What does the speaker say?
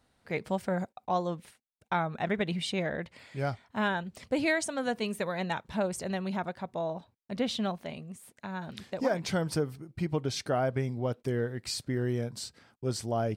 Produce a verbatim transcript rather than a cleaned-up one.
grateful for all of um, everybody who shared. Yeah. Um, but here are some of the things that were in that post. And then we have a couple additional things. Um, that yeah, were- in terms of people describing what their experience was like